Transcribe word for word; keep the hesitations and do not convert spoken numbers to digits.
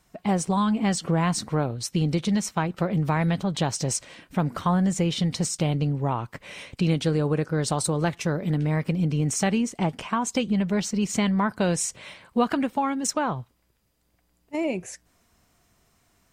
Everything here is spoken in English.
As long as grass grows, the Indigenous fight for environmental justice from colonization to Standing Rock. Dina Gilio Whitaker is also a lecturer in American Indian Studies at Cal State University, San Marcos. Welcome to Forum as well. Thanks.